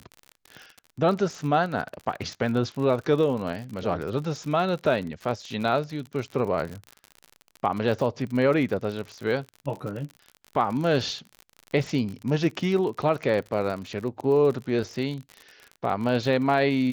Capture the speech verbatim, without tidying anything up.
Durante a semana, pá, isto depende da disponibilidade de cada um, não é? Mas olha, durante a semana tenho, faço ginásio, depois trabalho. Pá, mas é só tipo meia horita, estás a perceber? Ok. Pá, mas é assim, mas aquilo, claro que é para mexer o corpo e assim, pá, mas é mais